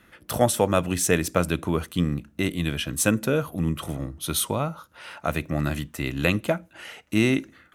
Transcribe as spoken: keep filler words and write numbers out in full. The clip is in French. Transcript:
transforma Bruxelles espace de coworking et innovation center, où nous nous trouvons ce soir, avec mon invité Lenka, et